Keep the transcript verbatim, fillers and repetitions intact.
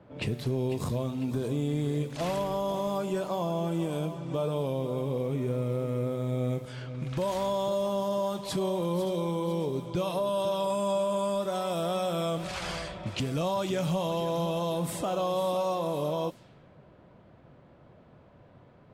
که تو خوانده ای آیه آیه برایم، با تو دارم گلایه ها فرا